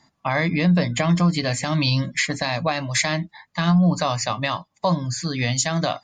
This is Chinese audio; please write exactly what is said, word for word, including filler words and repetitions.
而原本漳州籍的乡民是在外木山搭木造小庙奉祀原乡的